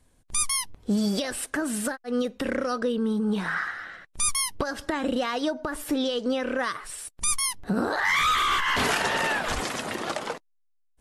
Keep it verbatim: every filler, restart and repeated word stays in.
Я сказала, не трогай меня. Повторяю последний раз.